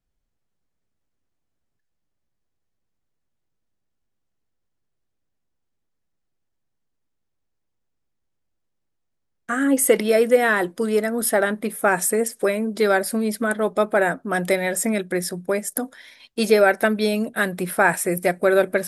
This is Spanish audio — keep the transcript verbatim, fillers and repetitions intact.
Ay, sería ideal. Pudieran usar antifaces, pueden llevar su misma ropa para mantenerse en el presupuesto y llevar también antifaces de acuerdo al